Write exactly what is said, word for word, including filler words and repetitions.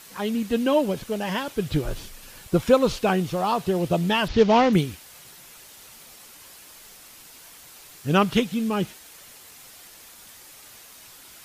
I need to know what's going to happen to us. The Philistines are out there with a massive army. And I'm taking my